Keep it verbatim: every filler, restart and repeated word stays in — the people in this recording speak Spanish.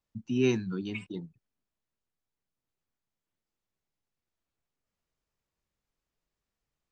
Entiendo, ya entiendo.